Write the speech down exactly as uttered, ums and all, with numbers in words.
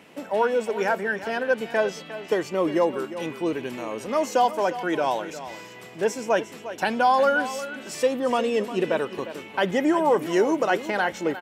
Oreos that we have here in Canada because there's no yogurt included in those. And those sell for like three dollars. This is like ten dollars. Save your money and eat a better cookie. I give you a review, but I can't actually